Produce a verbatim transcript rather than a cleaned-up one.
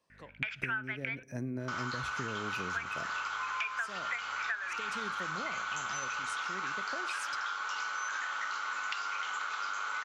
being again an uh, industrial version of that. So, stay tuned for more on IoT security, but first...